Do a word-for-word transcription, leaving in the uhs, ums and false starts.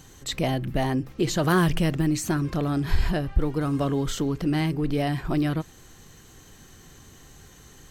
kertben, és a Várkertben is számtalan program valósult meg, ugye a nyara.